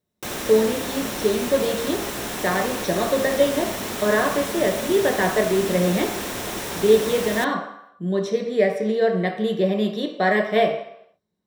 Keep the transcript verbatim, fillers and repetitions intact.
सोने की चेन को देखिए, सारी चमक उतर गई है और आप इसे असली बताकर बेच रहे हैं। देखिए जनाब, मुझे भी असली और नकली गहने की परख है।